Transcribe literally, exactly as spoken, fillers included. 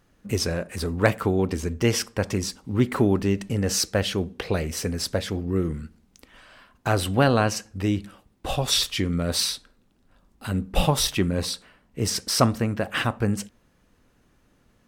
is a is a record, is a disc that is recorded in a special place, in a special room, as well as the posthumous. And posthumous is something that happens